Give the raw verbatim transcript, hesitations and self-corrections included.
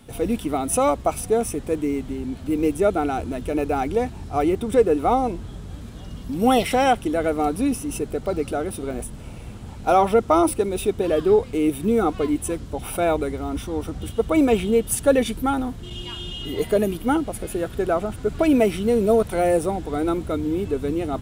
Il a fallu qu'ils vendent ça parce que c'était des, des, des médias dans, la, dans le Canada anglais. Alors, il est obligé de le vendre moins cher qu'il l'aurait vendu s'il ne s'était pas déclaré souverainiste. Alors, je pense que M. Pellado est venu en politique pour faire de grandes choses. Je ne peux pas imaginer, psychologiquement, non, et économiquement, parce que ça lui a coûté de l'argent, je ne peux pas imaginer une autre raison pour un homme comme lui de venir en